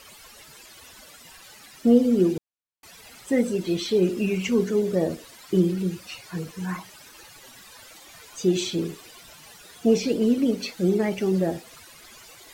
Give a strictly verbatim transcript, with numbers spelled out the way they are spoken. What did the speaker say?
你以为自己只是宇宙中的一粒尘埃，其实你是一粒尘埃中的